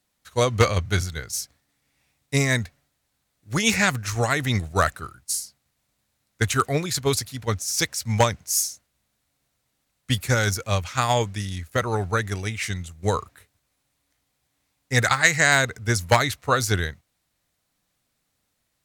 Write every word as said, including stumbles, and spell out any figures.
club uh, business. And we have driving records that you're only supposed to keep on six months because of how the federal regulations work. And I had this vice president